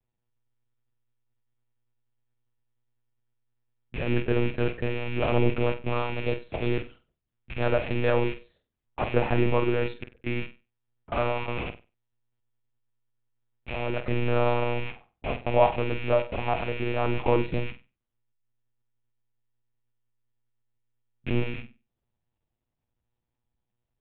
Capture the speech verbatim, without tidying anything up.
جميل تركيا يعلم جواتنا نجاة السعير نادى حناوي عبد الحليم برضه دارس كتير آه آه لكن آه صباح بالنسبة صراحة حاجة جديدة عني خالص يعني. مم.